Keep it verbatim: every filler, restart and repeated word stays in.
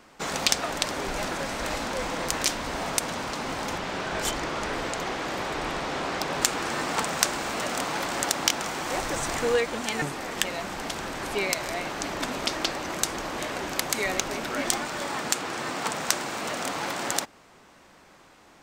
This cooler can handle, you know, steer it, right? Theoretically. Right.